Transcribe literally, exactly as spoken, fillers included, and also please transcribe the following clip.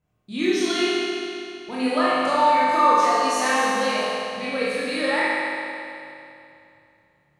Usually, when you let go of your coach, at least as of late, midway through the year,